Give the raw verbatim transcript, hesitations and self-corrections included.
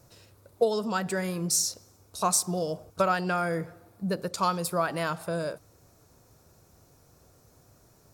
all of my dreams plus more. But I know that the time is right now for